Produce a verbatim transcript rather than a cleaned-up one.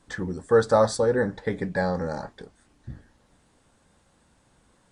to the first oscillator and take it down an octave.